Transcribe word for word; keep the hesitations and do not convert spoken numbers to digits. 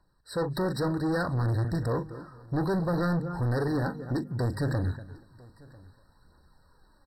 ᱥᱚᱯᱫᱚᱨ ᱡᱚᱝ ᱨᱮᱭᱟᱜ ᱢᱟᱱᱜᱷᱟᱹᱴᱤ ᱫᱚ ᱢᱩᱜᱷᱚᱞ ᱵᱟᱜᱟᱱ ᱦᱩᱱᱟᱹᱨ ᱨᱮᱭᱟᱜ ᱢᱤᱫ ᱫᱟᱹᱭᱠᱟᱹ ᱠᱟᱱᱟ।